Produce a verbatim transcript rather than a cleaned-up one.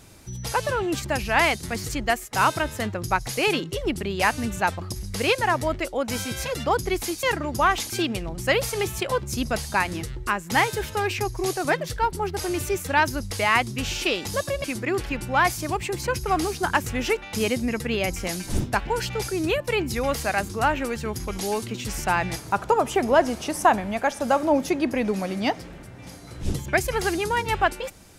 который уничтожает почти до ста процентов бактерий и неприятных запахов. Время работы от десяти до тридцати рубашки минут, в зависимости от типа ткани. А знаете, что еще круто? В этот шкаф можно поместить сразу пять вещей. Например, брюки, платья, в общем, все, что вам нужно освежить перед мероприятием. Такой штукой не придется разглаживать его в футболке часами. А кто вообще гладит часами? Мне кажется, давно утюги придумали, нет? Спасибо за внимание, подписывайтесь.